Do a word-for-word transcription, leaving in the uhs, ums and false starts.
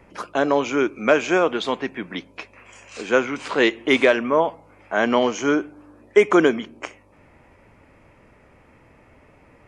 un enjeu majeur de santé publique. J'ajouterai également un enjeu économique.